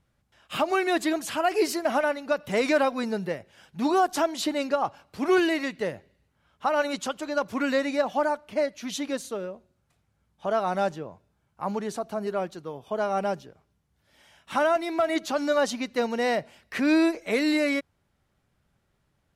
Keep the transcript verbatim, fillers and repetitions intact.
하물며 지금 살아계신 하나님과 대결하고 있는데 누가 참 신인가 불을 내릴 때 하나님이 저쪽에다 불을 내리게 허락해 주시겠어요? 허락 안 하죠. 아무리 사탄이라 할지도 허락 안 하죠. 하나님만이 전능하시기 때문에 그 엘리야의